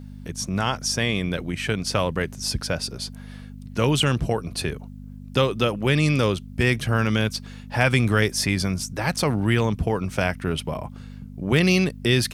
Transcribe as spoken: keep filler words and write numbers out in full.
It's not saying that we shouldn't celebrate the successes. Those are important too. The, the winning those big tournaments, having great seasons, that's a real important factor as well. Winning is